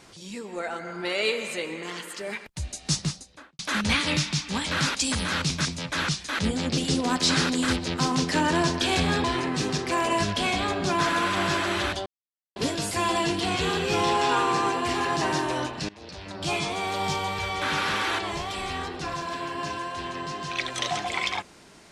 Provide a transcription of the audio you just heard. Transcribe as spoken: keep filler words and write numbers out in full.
You were amazing, Master. No matter what you do, we'll be watching you on Cut Up Camera. Cut Up Camera. We'll cut up camera. Cut Up Camera.